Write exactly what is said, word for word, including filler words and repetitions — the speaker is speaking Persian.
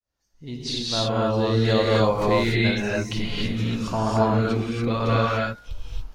هیچ مغازه یا کافه نزدیک این خانه وجود دارد؟